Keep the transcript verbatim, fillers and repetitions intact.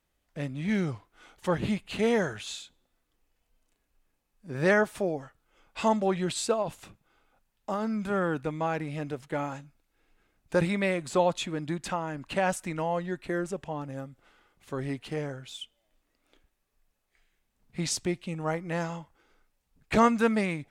and you, for He cares. Therefore, humble yourself under the mighty hand of God, that He may exalt you in due time, casting all your cares upon Him, for He cares. He's speaking right now. Come to me,